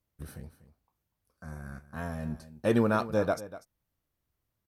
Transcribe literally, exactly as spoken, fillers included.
everything. Uh, and anyone out there that's